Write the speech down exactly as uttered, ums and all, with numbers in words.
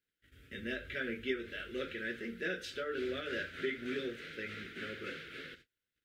And that kind of gave it that look, and I think that started a lot of that big wheel thing, you know, but